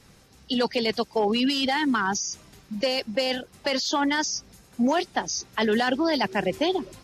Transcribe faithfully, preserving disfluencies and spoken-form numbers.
lo que le tocó vivir, además de ver personas muertas a lo largo de la carretera.